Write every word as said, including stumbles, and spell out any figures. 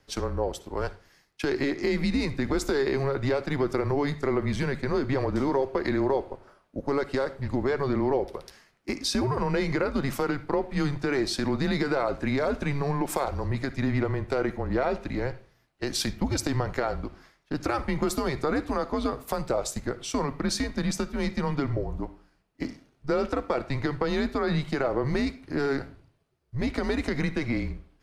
il nostro, eh. Cioè è, è evidente, questa è una diatriba tra noi, tra la visione che noi abbiamo dell'Europa e l'Europa, o quella che ha il governo dell'Europa. E se uno non è in grado di fare il proprio interesse, lo delega ad altri, gli altri non lo fanno, mica ti devi lamentare con gli altri, eh? E sei tu che stai mancando. Cioè, Trump in questo momento ha detto una cosa fantastica: sono il presidente degli Stati Uniti, non del mondo. E dall'altra parte in campagna elettorale dichiarava make, uh, make America great again.